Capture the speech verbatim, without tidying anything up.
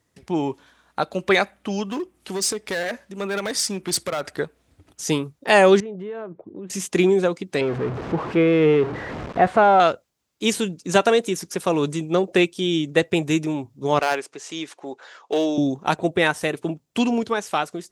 tipo, acompanhar tudo que você quer de maneira mais simples, prática. Sim. É, hoje em dia os streamings é o que tem, velho. Porque essa... Isso, exatamente isso que você falou, de não ter que depender de um, de um horário específico ou acompanhar a série, ficou tudo muito mais fácil com o